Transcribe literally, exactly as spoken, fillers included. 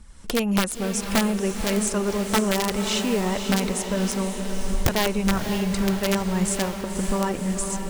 The king has most kindly placed a little villa at Ischia at my disposal, but I do not mean to avail myself of the politeness.